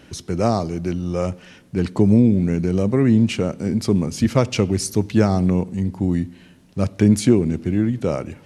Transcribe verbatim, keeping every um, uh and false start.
dell'ospedale, del, del comune, della provincia, insomma si faccia questo piano in cui l'attenzione è prioritaria.